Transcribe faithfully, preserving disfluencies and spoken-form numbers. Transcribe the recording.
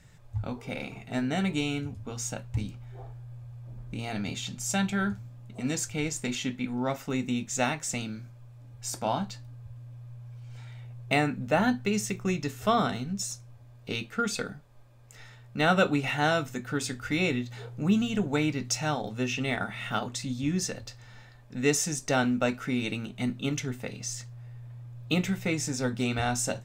Okay, and then again, we'll set the, the animation center. In this case, they should be roughly the exact same spot. And that basically defines a cursor. Now that we have the cursor created, we need a way to tell Visionaire how to use it. This is done by creating an interface. Interfaces are game assets